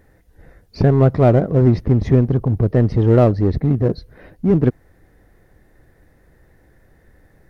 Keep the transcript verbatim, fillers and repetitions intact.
Sembla clara la distinció entre competències orals i escrites i entre